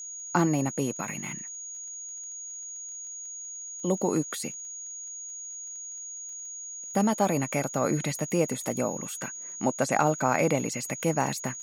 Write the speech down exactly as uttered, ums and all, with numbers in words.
Anniina Piiparinen. Luku yksi. Tämä tarina kertoo yhdestä tietystä joulusta, mutta se alkaa edellisestä keväästä,